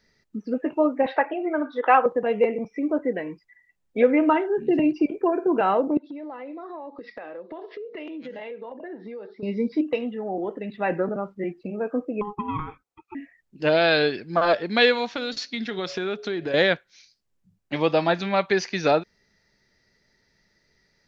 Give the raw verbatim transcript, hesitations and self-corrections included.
Se você for gastar quinze minutos de carro, você vai ver ali uns cinco acidentes. E eu vi mais acidente em Portugal do que lá em Marrocos, cara. O povo se entende, né? Igual o Brasil, assim. A gente entende um ou outro, a gente vai dando nosso jeitinho e vai conseguir. É, mas, mas eu vou fazer o seguinte, eu gostei da tua ideia. Eu vou dar mais uma pesquisada